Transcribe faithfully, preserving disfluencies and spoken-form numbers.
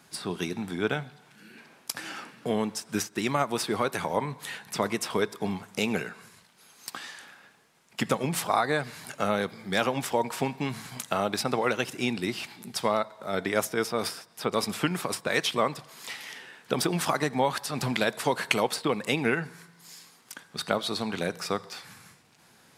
so reden würde. Und das Thema, was wir heute haben, zwar geht es heute um Engel. Es gibt eine Umfrage, äh, mehrere Umfragen gefunden, äh, die sind aber alle recht ähnlich. Und zwar, äh, die erste ist aus zweitausendfünf aus Deutschland. Da haben sie eine Umfrage gemacht und haben die Leute gefragt, glaubst du an Engel? Was glaubst du, was haben die Leute gesagt?